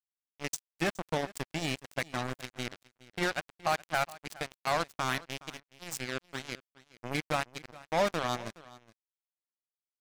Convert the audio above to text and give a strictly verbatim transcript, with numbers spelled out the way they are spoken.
it's difficult to be a technology leader. Here at the podcast, we spend our time making it easier for you. And we've gone even farther on this.